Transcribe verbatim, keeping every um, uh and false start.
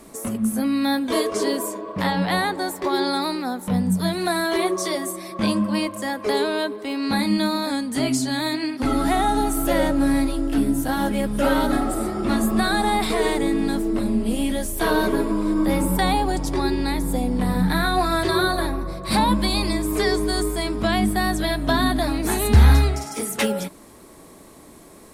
Six of my bitches, I'd rather spoil all my friends with my riches. Think without therapy might know addiction. Whoever said money can solve your problems must not have had enough money to solve them. They say which one, I say nah, I want all them. Happiness is the same price as red bottoms. My smile is beaming.